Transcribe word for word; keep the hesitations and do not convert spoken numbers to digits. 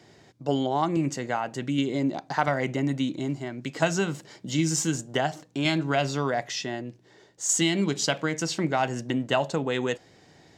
belonging to God, to be in, have our identity in him. Because of Jesus' death and resurrection, sin, which separates us from God, has been dealt away with.